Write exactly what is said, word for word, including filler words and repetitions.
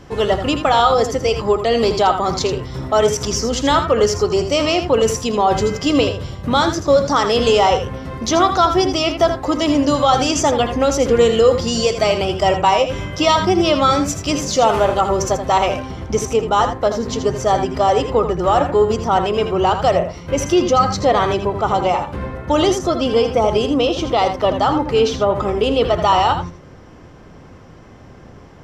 वो लकड़ी पड़ाव स्थित एक होटल में जा पहुंचे और इसकी सूचना पुलिस को देते हुए पुलिस की मौजूदगी में मंस को थाने ले आए, जहां काफी देर तक खुद हिंदूवादी संगठनों से जुड़े लोग ही ये तय नहीं कर पाए कि आखिर ये मांस किस जानवर का हो सकता है, जिसके बाद पशु चिकित्सा अधिकारी कोटद्वार को भी थाने में बुलाकर इसकी जांच कराने को कहा गया। पुलिस को दी गई तहरीर में शिकायतकर्ता मुकेश बहुखंडी ने बताया